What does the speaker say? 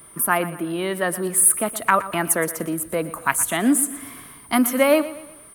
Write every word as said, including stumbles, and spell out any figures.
Inside these as we sketch out answers to these big questions. And today,